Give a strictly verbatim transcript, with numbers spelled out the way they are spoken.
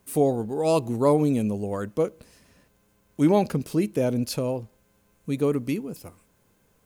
forward. We're all growing in the Lord, but we won't complete that until we go to be with him.